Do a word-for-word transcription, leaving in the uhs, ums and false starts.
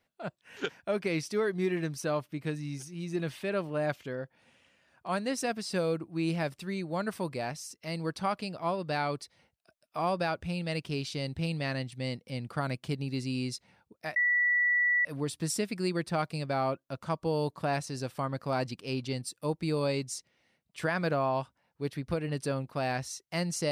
Okay, Stuart muted himself because he's he's in a fit of laughter. On this episode, we have three wonderful guests, and we're talking all about all about pain medication, pain management, and chronic kidney disease. We're specifically we're talking about a couple classes of pharmacologic agents: opioids, tramadol, which we put in its own class, N SAID,